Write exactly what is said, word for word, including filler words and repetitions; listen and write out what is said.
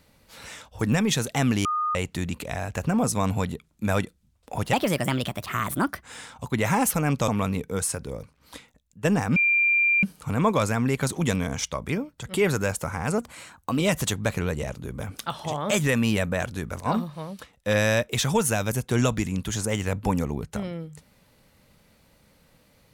hogy nem is az emlék ejtődik el. Tehát nem az van, hogy... Mert hogy hogyha elképzeljük az emléket egy háznak, akkor ugye a ház, ha nem tamlani, összedől. De nem, hanem maga az emlék az ugyanolyan stabil, csak képzeld ezt a házat, ami egyszer csak bekerül egy erdőbe. Aha. És egyre mélyebb erdőbe van, Aha. és a hozzávezető labirintus az egyre bonyolultabb. Hmm.